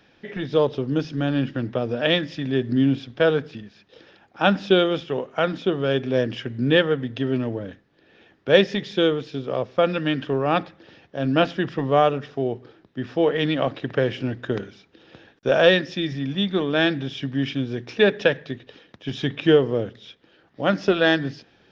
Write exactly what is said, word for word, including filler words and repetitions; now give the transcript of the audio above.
Result of mismanagement by the A N C-led municipalities. Unserviced or unsurveyed land should never be given away. Basic services are a fundamental right and must be provided for before any occupation occurs. The A N C's illegal land distribution is a clear tactic to secure votes. Once the land is